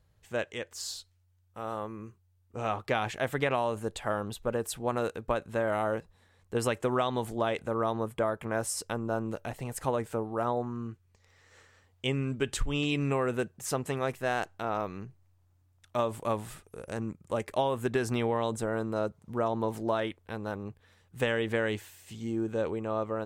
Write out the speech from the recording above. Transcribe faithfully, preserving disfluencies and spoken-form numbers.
that it's um oh gosh, I forget all of the terms, but it's one of but there are there's like the realm of light, the realm of darkness, and then the, I think it's called like the realm in between or the something like that. Um of of and like all of the Disney worlds are in the realm of light, and then very very few that we know of are